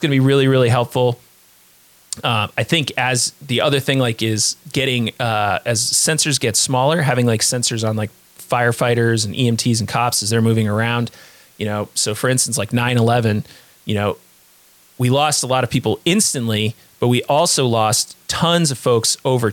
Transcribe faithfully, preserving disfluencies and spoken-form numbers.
going to be really, really helpful. Uh, I think as the other thing, like, is getting, uh, as sensors get smaller, having like sensors on like firefighters and E M Ts and cops as they're moving around, you know, so for instance, like nine eleven, you know, we lost a lot of people instantly, but we also lost tons of folks over